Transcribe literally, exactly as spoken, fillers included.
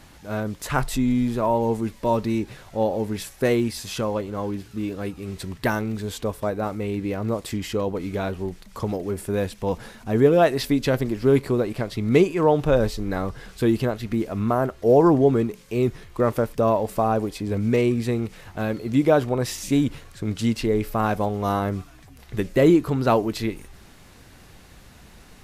um, tattoos all over his body or over his face to show, like, you know, he's being like in some gangs and stuff like that. Maybe, I'm not too sure what you guys will come up with for this, but I really like this feature. I think it's really cool that you can actually make your own person now, so you can actually be a man or a woman in Grand Theft Auto five, which is amazing. Um, if you guys want to see some G T A five online, the day it comes out, which is